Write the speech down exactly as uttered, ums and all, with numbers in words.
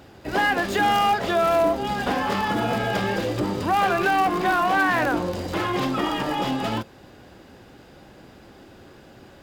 Atlanta, Georgia, Raleigh, North Carolina.